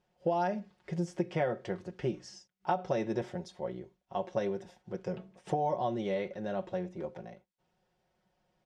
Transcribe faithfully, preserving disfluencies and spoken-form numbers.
Why? Because it's the character of the piece. I'll play the difference for you. I'll play with, with the four on the A, and then I'll play with the open A.